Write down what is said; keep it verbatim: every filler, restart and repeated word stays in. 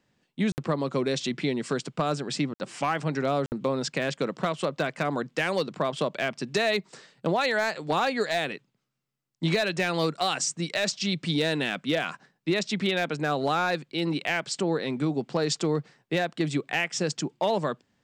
Use the promo code S G P on your first deposit. Receive up to five hundred dollars in bonus cash. Go to prop swap dot com or download the PropSwap app today. And while you're at while you're at it, you got to download us, the S G P N app. Yeah, the S G P N app is now live in the App Store and Google Play Store. The app gives you access to all of our